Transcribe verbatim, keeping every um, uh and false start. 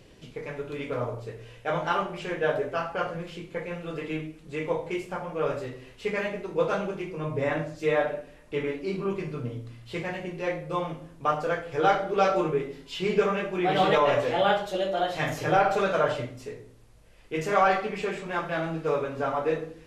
শিক্ষা কেন্দ্র তৈরি করা হচ্ছে। এবং আরো বিষয়টা যে প্রাক প্রাথমিক শিক্ষা কেন্দ্র যেটি যে কক্ষে স্থাপন করা হয়েছে সেখানে কিন্তু গতানুগতিক কোনো বেঞ্চ চেয়ার টেবিল এইগুলো কিন্তু নেই, সেখানে কিন্তু একদম বাচ্চারা খেলাধুলা করবে সেই ধরনের পরিবেশে দেওয়া হয়েছে, খেলার ছলে তারা শিখছে। খেলার ছলে তারা শিখছে। এছাড়াও আরেকটি বিষয় শুনে আপনি আনন্দিত হবেন যে আমাদের